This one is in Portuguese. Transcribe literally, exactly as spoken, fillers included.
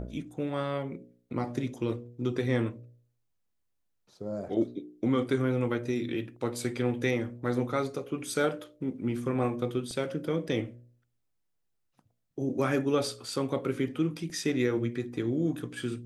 e com a matrícula do terreno. Certo. O, o meu terreno ainda não vai ter, ele pode ser que não tenha, mas no caso tá tudo certo, me informaram que tá tudo certo, então eu tenho. O, a regulação com a prefeitura, o que que seria o I P T U que eu preciso